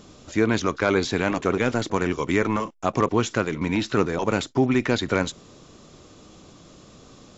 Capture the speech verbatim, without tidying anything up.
Acciones locales serán otorgadas por el gobierno, a propuesta del ministro de Obras Públicas y Transportes.